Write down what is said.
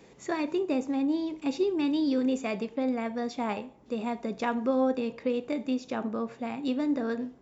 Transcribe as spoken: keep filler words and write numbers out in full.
so I think there's many actually many units at different levels right they have the jumbo they created this jumbo flat even the